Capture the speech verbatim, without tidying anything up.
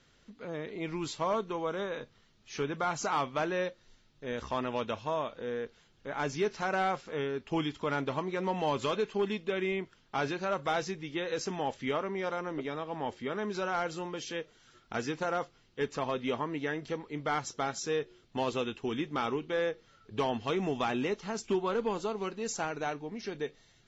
این روزها دوباره شده بحث اول خانواده ها. از یه طرف تولید کننده ها میگن ما مازاد تولید داریم، از یه طرف بعضی دیگه اسم مافیا رو میارن و میگن آقا مافیا نمیذاره ارزون بشه، از یه طرف اتحادیه ها میگن که این بحث بحث مازاد تولید مربوط به دامهای مولد هست. دوباره بازار وارد سردرگمی شده.